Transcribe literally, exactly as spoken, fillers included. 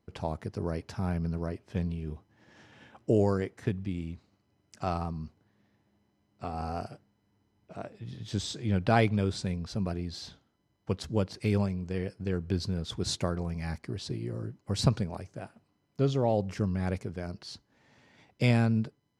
talk at the right time in the right venue. Or it could be um, uh, uh, just, you know, diagnosing somebody's what's what's ailing their, their business with startling accuracy or or something like that. Those are all dramatic events. And